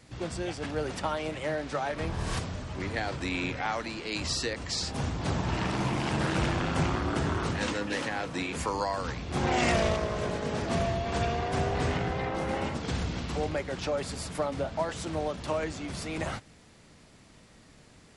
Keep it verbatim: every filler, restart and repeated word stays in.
sequences and really tie in air and driving. We have the Audi A six, and then they have the Ferrari. We'll make our choices from the arsenal of toys you've seen.